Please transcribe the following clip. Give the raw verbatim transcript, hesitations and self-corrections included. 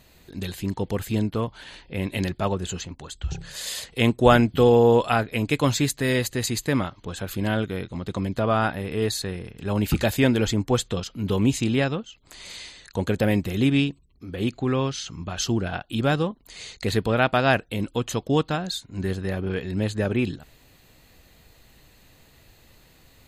del cinco por ciento en, en el pago de esos impuestos. En cuanto a en qué consiste este sistema, pues al final, que, como te comentaba, eh, es eh, la unificación de los impuestos domiciliados, concretamente el I B I, vehículos, basura y vado, que se podrá pagar en ocho cuotas desde el mes de abril